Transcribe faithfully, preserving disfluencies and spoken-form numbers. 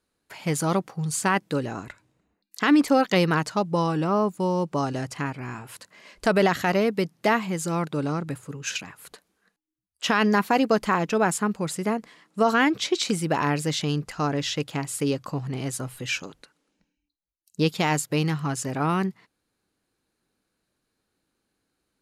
هزار و پانصد دلار. همینطور قیمت‌ها بالا و بالاتر رفت تا بالاخره به ده هزار دلار به فروش رفت. چند نفری با تعجب از هم پرسیدن واقعاً چه چیزی به ارزش این تار شکسته کهنه اضافه شد؟ یکی از بین حاضران